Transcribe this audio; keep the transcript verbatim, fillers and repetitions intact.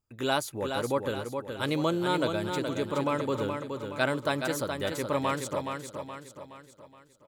Glass water bottle आनी मन्ना नगांचें तुजें प्रमाण बदल, कारण तांचें सद्याचे प्रमाण स्टॉकांत ना.